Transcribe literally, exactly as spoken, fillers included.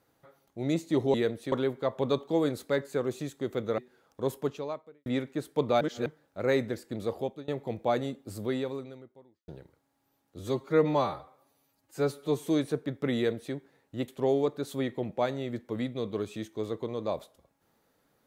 У місті Горлівка податкова інспекція Російської Федерації розпочала перевірки з подальшим рейдерським захопленням компаній з виявленими порушеннями. Зокрема, це стосується підприємців, які реєстрували свої компанії відповідно до російського законодавства.